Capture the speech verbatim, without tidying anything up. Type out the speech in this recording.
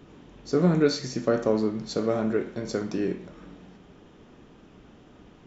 seven hundred sixty five thousand seven hundred and seventy eight